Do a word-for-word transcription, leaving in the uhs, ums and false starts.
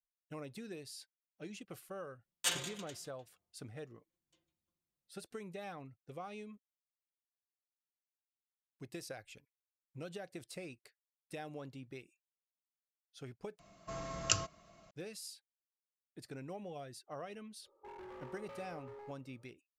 Now, when I do this, I usually prefer to give myself some headroom. So let's bring down the volume with this action. Nudge active take down one D B. So if you put this, it's going to normalize our items and bring it down one D B.